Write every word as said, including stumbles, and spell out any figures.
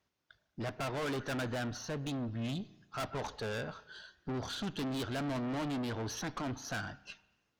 La parole est à Madame Sabine Buis, rapporteure, pour soutenir l'amendement numéro cinquante-cinq.